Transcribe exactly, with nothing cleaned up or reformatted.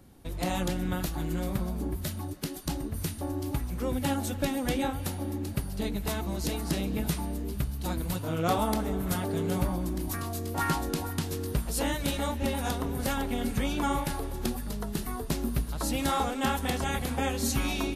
Air in my canoe, grooving down Superior, taking time for Saint Xavier, talking with the Lord in my canoe. Send me no pillows I can dream on. I've seen all the nightmares I can better see.